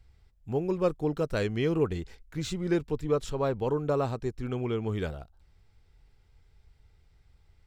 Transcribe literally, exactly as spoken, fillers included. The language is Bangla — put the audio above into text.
মঙ্গলবার কলকাতায় মেয়ো রোডে কৃষি বিলের প্রতিবাদ সভায় বরণডালা হাতে তৃণমূলের মহিলারা